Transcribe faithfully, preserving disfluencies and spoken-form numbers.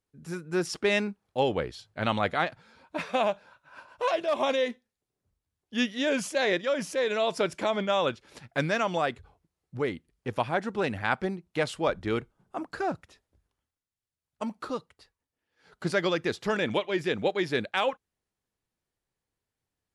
the, the spin always. And I'm like, I, I know, honey. You, you say it. You always say it, and also it's common knowledge. And then I'm like, wait, if a hydroplane happened, guess what, dude? I'm cooked. I'm cooked. Because I go like this, turn in, what way's in, what way's in, out.